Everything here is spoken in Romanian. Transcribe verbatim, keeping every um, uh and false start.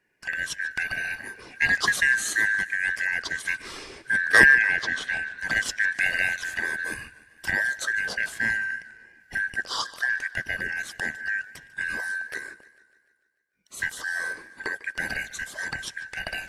Să